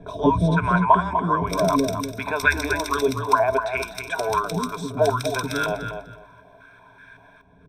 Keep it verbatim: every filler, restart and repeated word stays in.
close to my mind growing up because I didn't really gravitate towards the sports and the